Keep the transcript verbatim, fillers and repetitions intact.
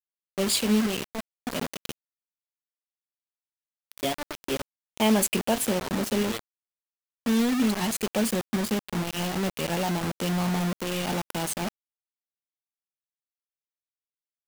versiones de además que el parcero como se lo uh-huh. es que el parcero como se lo pone a meter al amante no amante a la casa